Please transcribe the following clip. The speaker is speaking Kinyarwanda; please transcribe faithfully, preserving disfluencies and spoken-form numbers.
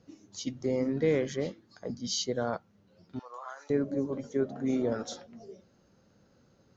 kidendeje agishyira mu ruhande rw'iburyo rw'iyo nzu